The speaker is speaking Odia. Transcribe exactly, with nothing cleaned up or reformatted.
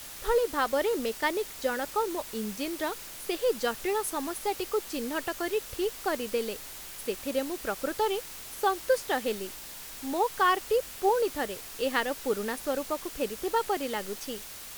ଭଳି ଭାବରେ ମେକାନିକ୍ ଜଣକ ମୋ ଇଞ୍ଜିନ୍‌ର ସେହି ଜଟିଳ ସମସ୍ୟାଟିକୁ ଚିହ୍ନଟ କରି ଠିକ୍ କରିଦେଲେ, ସେଥିରେ ମୁଁ ପ୍ରକୃତରେ ସନ୍ତୁଷ୍ଟ ହେଲି। ମୋ କାର୍‌ଟି ପୁଣି ଥରେ ଏହାର ପୁରୁଣା ସ୍ୱରୂପକୁ ଫେରିଥିବା ପରି ଲାଗୁଛି।